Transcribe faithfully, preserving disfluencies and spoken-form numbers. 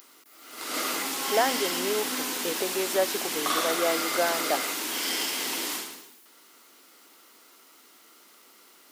Langi emmyufu etegeeza ki ku bendera ya Uganda?